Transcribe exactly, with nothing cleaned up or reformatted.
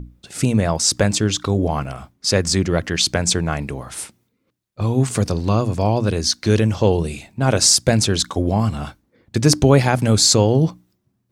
female Spencer's Gowanna, said Zoo Director Spencer Neindorf. Oh, for the love of all that is good and holy, not a Spencer's Gowanna. Did this boy have no soul?